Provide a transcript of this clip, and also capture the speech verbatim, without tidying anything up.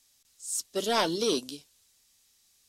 sprallig,